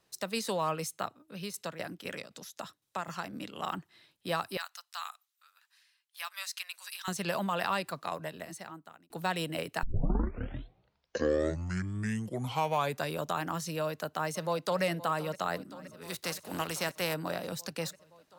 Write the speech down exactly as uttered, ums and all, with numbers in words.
sitä visuaalista historiankirjoitusta parhaimmillaan ja, ja, tota, ja myöskin niin kuin ihan sille omalle aikakaudelleen se antaa niin kuin välineitä niin kuin havaita jotain asioita tai se voi todentaa jotain yhteiskunnallisia teemoja, joista keskustellaan.